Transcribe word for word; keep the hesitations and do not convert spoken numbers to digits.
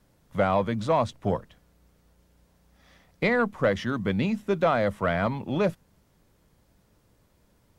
valve exhaust port. Air pressure beneath the diaphragm lifts.